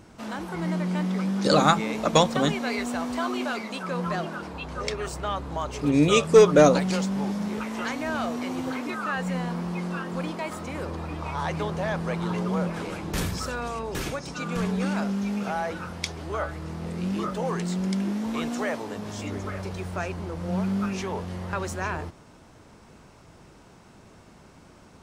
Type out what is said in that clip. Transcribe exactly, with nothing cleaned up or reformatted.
I'm from another country. Sei lá, tá bom também. Tell me about yourself. Tell me about Niko Bellic. There is not much. Niko Bellic. I just moved here. I know, and you live with your cousin. What do you guys do? I don't have regular work here. So, what did you do in Europe? I worked in tourism, in travel industry. Did you fight in the war? Sure. How was that?